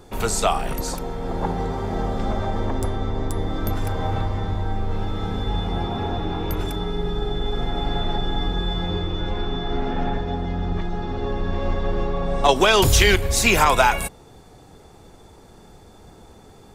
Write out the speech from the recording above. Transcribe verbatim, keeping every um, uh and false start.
for size. A well-tuned, see how that